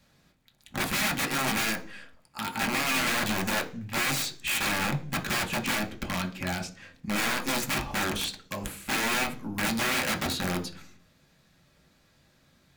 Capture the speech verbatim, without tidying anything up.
With regard to Elevate, I want to remind you that this show, the Culture Jacked Podcast, now is the host of five regular episodes